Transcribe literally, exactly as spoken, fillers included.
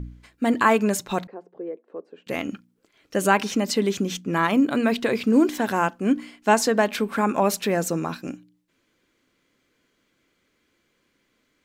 mein eigenes Podcast-Projekt vorzustellen. Da sage ich natürlich nicht nein und möchte euch nun verraten, was wir bei True Crime Austria so machen.